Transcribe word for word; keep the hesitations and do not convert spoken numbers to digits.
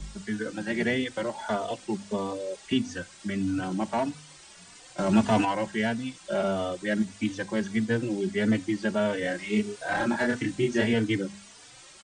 بيبقى مزاجي رايق بروح اطلب آه، بيتزا من آه، مطعم آه، مطعم اعرفه يعني آه، بيعمل بيتزا كويس جدا، وبيعمل بيتزا بقى يعني ايه، اهم حاجه في البيتزا هي الجبن.